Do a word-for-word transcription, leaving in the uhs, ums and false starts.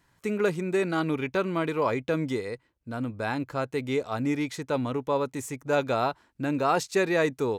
ತಿಂಗ್ಳ ಹಿಂದೆ ನಾನು ರಿಟರ್ನ್ ಮಾಡಿರೋ ಐಟಂಗೆ ನನ್ ಬ್ಯಾಂಕ್ ಖಾತೆಗೆ ಅನಿರೀಕ್ಷಿತ ಮರುಪಾವತಿ ಸಿಕ್ದಾಗ ನಂಗ್ ಆಶ್ಚರ್ಯ ಆಯ್ತು.